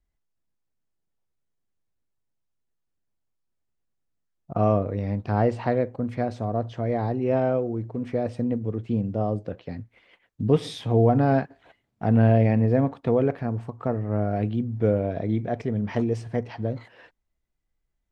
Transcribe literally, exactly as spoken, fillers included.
اه يعني انت عايز حاجة تكون فيها سعرات شوية عالية ويكون فيها سن بروتين، ده قصدك يعني؟ بص هو انا انا يعني زي ما كنت اقول لك، انا بفكر اجيب اجيب اكل من المحل اللي لسه فاتح ده.